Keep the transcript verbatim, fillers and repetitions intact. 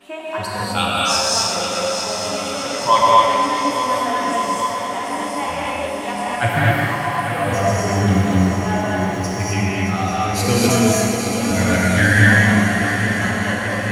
I think still